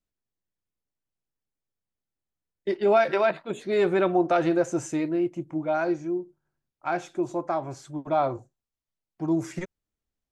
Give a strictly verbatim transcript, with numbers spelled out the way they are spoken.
Eu, eu acho que eu cheguei a ver a montagem dessa cena e tipo o gajo, acho que ele só estava segurado por um fio